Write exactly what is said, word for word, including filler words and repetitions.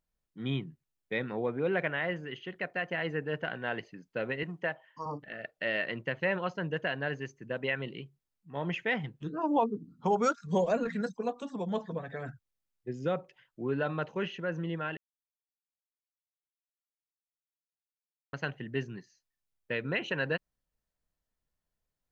مين؟ فاهم؟ هو بيقول لك انا عايز الشركه بتاعتي عايزه داتا اناليسيز. طب انت اه. آه آه انت فاهم اصلا داتا اناليسيست ده بيعمل ايه؟ ما هو مش فاهم. لا هو هو بيطلب، هو قال لك الناس كلها بتطلب، اما اطلب انا كمان. بالظبط. ولما تخش بقى زميلي مع مثلا في البيزنس، طيب ماشي انا ده